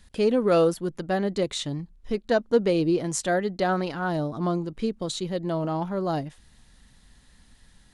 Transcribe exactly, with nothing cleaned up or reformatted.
Kate arose with the benediction, picked up the baby, and started down the aisle among the people she had known all her life.